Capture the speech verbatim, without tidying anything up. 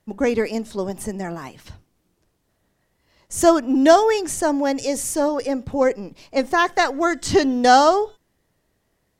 greater influence in their life. So knowing someone is so important. In fact, that word to know